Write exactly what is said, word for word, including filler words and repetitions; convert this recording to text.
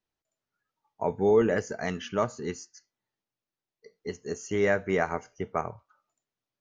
Obwohl es ein Schloss ist, ist es sehr wehrhaft gebaut.